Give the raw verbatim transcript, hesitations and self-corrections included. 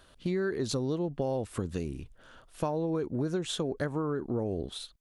Here is a little ball for thee. Follow it whithersoever it rolls.